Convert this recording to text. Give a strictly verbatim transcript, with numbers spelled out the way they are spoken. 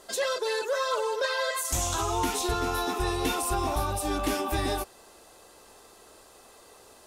Stupid romance. I want your love and you're so hard to convince.